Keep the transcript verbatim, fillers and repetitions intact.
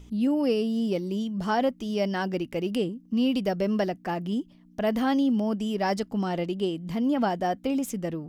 ಯುಎಇಯಲ್ಲಿ ಭಾರತೀಯ ನಾಗರಿಕರಿಗೆ ನೀಡಿದ ಬೆಂಬಲಕ್ಕಾಗಿ ಪ್ರಧಾನಿ ಮೋದಿ ರಾಜಕುಮಾರರಿಗೆ ಧನ್ಯವಾದ ತಿಳಿಸಿದರು.